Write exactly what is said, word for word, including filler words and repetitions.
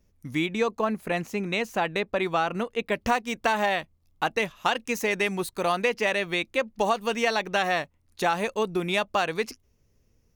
video conferencing ਨੇ ਸਾਡੇ ਪਰਿਵਾਰ ਨੂੰ ਇਕੱਠਾ ਕੀਤਾ ਹੈ ਅਤੇ ਹਰ ਕਿਸੇ ਦੇ ਮੁਸਕਰਾਉਂਦੇ ਚਿਹਰੇ ਵੇਖ ਕੇ ਬਹੁਤ ਵਧੀਆ ਲੱਗਦਾ ਹੈ, ਚਾਹੇ ਉਹ ਦੁਨੀਆ ਭਰ ਵਿੱਚ